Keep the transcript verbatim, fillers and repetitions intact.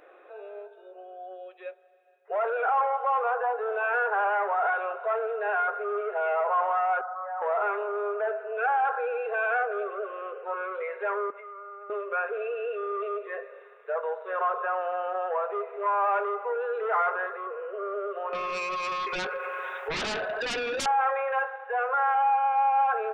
والأرض مددناها وألقينا فيها رواسي وأنبتنا فيها من كل زوج بهيج تبصرة وذكرى لكل عبد منيب. ونزلنا من السماء